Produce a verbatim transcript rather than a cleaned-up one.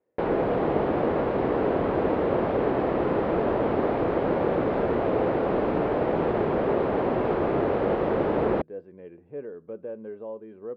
Designated hitter, but then there's all these rip